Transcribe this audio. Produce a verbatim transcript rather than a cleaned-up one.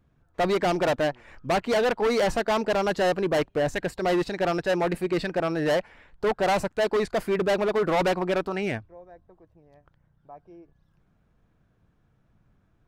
तब ये काम कराता है। बाकी अगर कोई ऐसा काम कराना चाहे अपनी बाइक पे, ऐसे कस्टमाइजेशन कराना चाहे, मॉडिफिकेशन कराना चाहे तो करा सकता है। कोई इसका फीडबैक मतलब कोई ड्रॉबैक वगैरह तो नहीं है? ड्रॉबैक तो कुछ नहीं है। बाकी